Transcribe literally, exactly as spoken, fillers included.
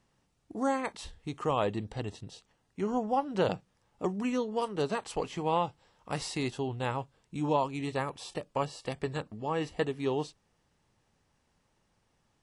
"Rat!" he cried in penitence. "You're a wonder! A real wonder, that's what you are! I see it all now. You argued it out step by step in that wise head of yours."